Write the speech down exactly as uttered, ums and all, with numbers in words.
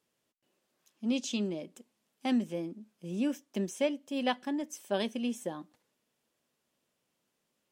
Nietzsche yenna-d: Amdan, d yiwet n temsalt i ilaqen ad teffeɣ i tlisa.